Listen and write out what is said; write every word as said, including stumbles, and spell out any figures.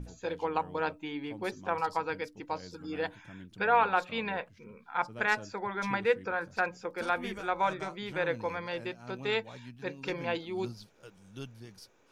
essere collaborativi, questa è una cosa che ti posso dire, però alla fine apprezzo quello che mi hai detto, nel senso che la, vi- la voglio vivere come mi hai detto te, perché mi aiuta.